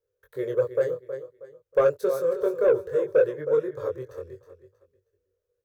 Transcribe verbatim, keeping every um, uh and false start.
କିଣିବା ପାଇଁ ପାଞ୍ଚଶହ ଟଙ୍କା ଉଠାଇ ପାରିବି ବୋଲି ଭାବିଥିଲି।